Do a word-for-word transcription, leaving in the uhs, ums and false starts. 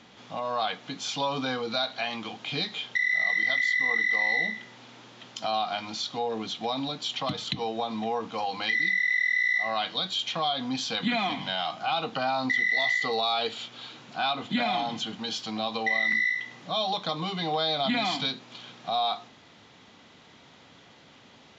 Alright, a bit slow there with that angle kick. Uh, we have scored a goal. Uh, and the score was one. Let's try score one more goal maybe. Alright, let's try miss everything yeah. now. Out of bounds, we've lost a life. Out of yeah. bounds, we've missed another one. Oh, look, I'm moving away and I yeah. missed it. Uh,